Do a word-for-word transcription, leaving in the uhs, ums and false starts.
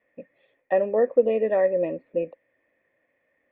And work-related arguments lead